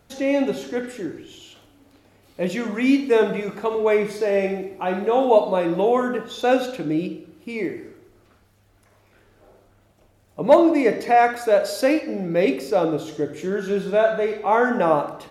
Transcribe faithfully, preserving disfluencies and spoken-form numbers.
understand the Scriptures? As you read them, do you come away saying, I know what my Lord says to me here? Among the attacks that Satan makes on the Scriptures is that they are not